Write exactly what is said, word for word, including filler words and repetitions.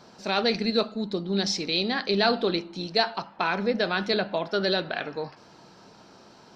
strada il grido acuto d'una sirena e l'auto lettiga apparve davanti alla porta dell'albergo.